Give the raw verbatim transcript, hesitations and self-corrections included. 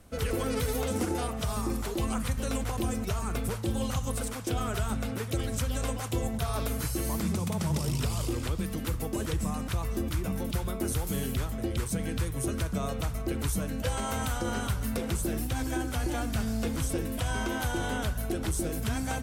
Llegó el ritmo de Zacata, toda la gente lo va a bailar, por todos lados se escuchará, la intervención ya lo va a tocar. Dice mamita vamos a bailar, remueve tu cuerpo para allá y para acá, mira cómo me empezó a menear. Yo sé que te gusta el tacata, te gusta el ta, te gusta el taca, taca, ta, te gusta el ta, te gusta el taca.